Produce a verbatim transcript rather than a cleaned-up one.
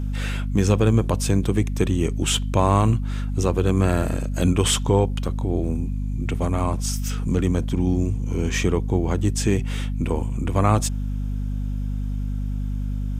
My zavedeme pacientovi, který je uspán, zavedeme endoskop, takovou dvanáct milimetrů širokou hadici do dvanáct